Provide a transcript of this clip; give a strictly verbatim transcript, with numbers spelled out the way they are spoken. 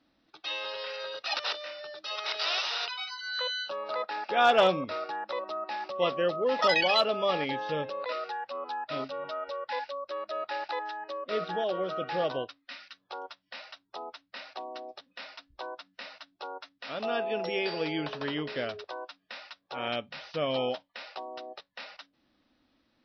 Got them! But they're worth a lot of money, so... Uh, it's well worth the trouble. I'm not going to be able to use Ryuka. Uh, so...